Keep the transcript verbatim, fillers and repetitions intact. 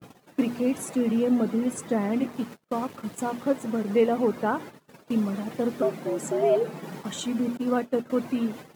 Cricket स्टेडियममधील stand इतका खचाखच भरलेला होता की मला तर तो कोसळेल अशी भीती वाटत होती.